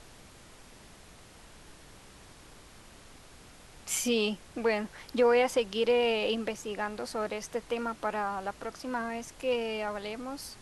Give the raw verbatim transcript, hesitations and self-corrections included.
Sí, bueno, yo voy a seguir eh, investigando sobre este tema para la próxima vez que hablemos.